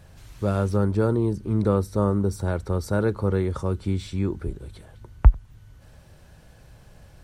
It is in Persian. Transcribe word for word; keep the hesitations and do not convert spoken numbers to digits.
و از آنجا نیز این داستان به سرتاسر کره خاکی شیوع پیدا کرد.